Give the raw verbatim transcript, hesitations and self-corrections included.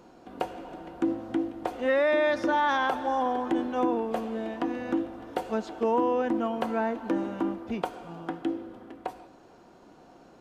Yes, I want to know, yeah, what's going on right now, people.